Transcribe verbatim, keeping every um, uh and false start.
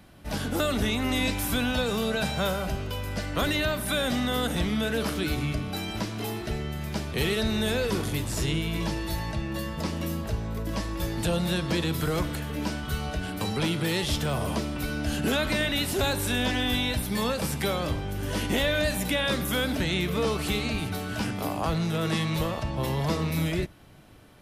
Alleen niet verloren haar, aan je venner immer glie. Er nog iets zie. Dan de biddenbrok, und blieb ich da. Look iets Wasser, wie es muss gehen. Er ist gern für mich, wo ich an, wenn ich mal